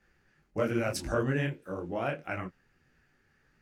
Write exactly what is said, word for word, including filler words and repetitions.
Whether that's permanent or what, I don't